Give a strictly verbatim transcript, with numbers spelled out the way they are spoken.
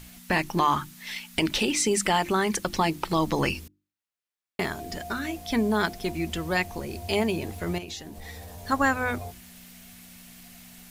Beck Law, and K C's guidelines apply globally. And I cannot give you directly any information. However,